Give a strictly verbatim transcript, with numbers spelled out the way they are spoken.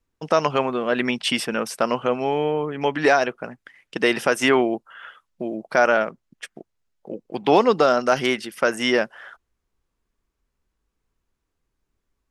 não tá no ramo do alimentício, né? Você tá no ramo imobiliário, cara. Que daí ele fazia o, o cara, tipo, o, o dono da, da rede fazia